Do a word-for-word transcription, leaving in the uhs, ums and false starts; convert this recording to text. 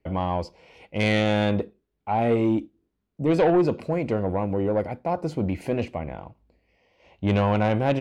miles. And I, there's always a point during a run where you're like, I thought this would be finished by now. You know, and I imagine